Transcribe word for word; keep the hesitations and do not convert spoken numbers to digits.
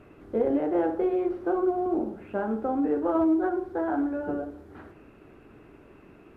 Elle vertit son eau, chantant, buvant ensemble.